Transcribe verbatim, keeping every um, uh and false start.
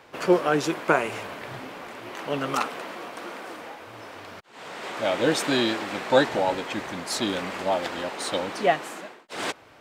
Port Isaac Bay on the map. Yeah, there's the, the breakwall that you can see in a lot of the episodes. Yes.